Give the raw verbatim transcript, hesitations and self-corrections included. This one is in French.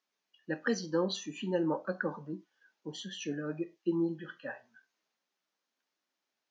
La présidence fut finalement accordée au sociologue Émile Durkheim.